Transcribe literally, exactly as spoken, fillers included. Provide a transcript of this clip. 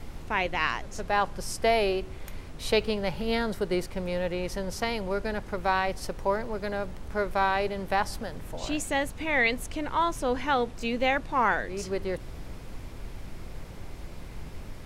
that. It's about the state shaking the hands with these communities and saying we're going to provide support, we're going to provide investment for it. She says parents can also help do their part. Read with your